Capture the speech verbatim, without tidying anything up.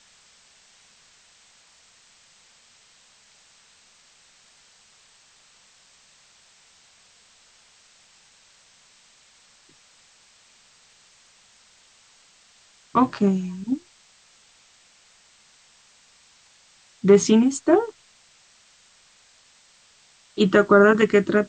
Ok. ¿De Sinister? ¿Y te acuerdas de qué trata?